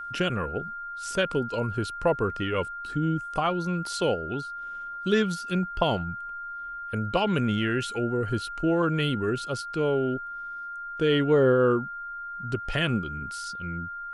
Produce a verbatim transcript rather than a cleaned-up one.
general, settled on his property of two thousand souls, lives in pomp, and domineers over his poor neighbors as though they were dependents and